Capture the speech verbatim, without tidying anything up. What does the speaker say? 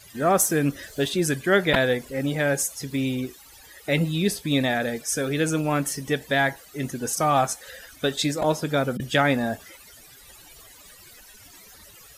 Dawson that she's a drug addict, and he has to be, and he used to be an addict, so he doesn't want to dip back into the sauce, but she's also got a vagina.